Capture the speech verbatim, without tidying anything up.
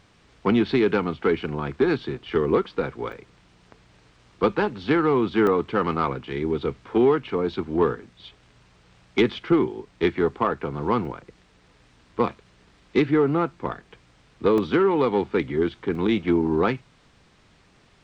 When you see a demonstration like this, it sure looks that way. But that zero zero terminology was a poor choice of words. It's true if you're parked on the runway. But if you're not parked, those zero-level figures can lead you right